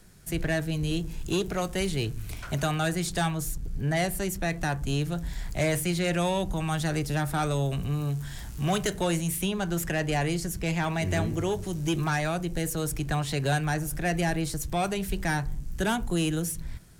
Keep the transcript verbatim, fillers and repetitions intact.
se prevenir e proteger. Então, nós estamos nessa expectativa. É, se gerou, como a Angelita já falou, um, muita coisa em cima dos crediaristas, porque realmente uhum. é um grupo de, maior de pessoas que estão chegando, mas os crediaristas podem ficar tranquilos,